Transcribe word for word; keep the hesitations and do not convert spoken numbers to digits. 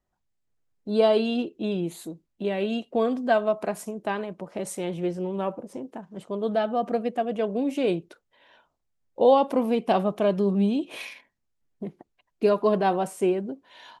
E aí, isso. E aí, quando dava para sentar, né? Porque assim, às vezes não dava para sentar, mas quando dava, eu aproveitava de algum jeito. Ou aproveitava para dormir, que eu acordava cedo,